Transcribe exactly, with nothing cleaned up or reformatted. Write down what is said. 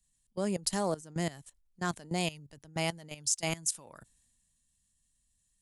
William Tell is a myth, not the name, but the man the name stands for.